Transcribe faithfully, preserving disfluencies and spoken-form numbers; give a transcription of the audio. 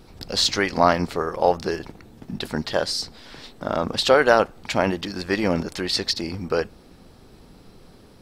a straight line for all of the different tests. Um, I started out trying to do this video on the three sixty, but